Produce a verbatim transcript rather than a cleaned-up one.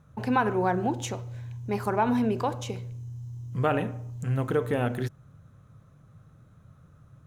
Tenemos que madrugar mucho. Mejor vamos en mi coche. Vale, no creo que a Chris